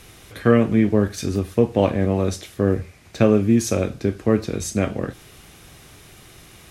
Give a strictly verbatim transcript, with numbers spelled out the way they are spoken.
Currently works as a football analyst for Televisa Deportes network.